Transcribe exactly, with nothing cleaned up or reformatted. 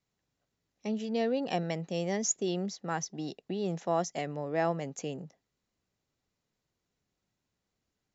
engineering and maintenance teams must be reinforced and morale maintained